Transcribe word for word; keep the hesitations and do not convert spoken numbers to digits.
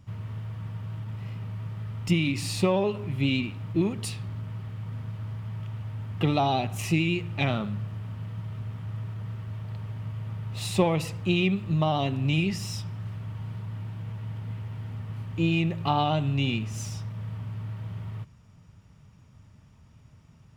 Di sol vi ut glatiem. Sors im manis in anis.